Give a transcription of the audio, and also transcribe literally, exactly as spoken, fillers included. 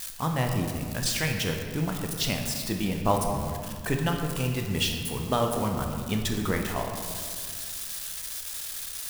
On that evening, a stranger who might have chanced to be in Baltimore could not have gained admission for love or money into the Great Hall.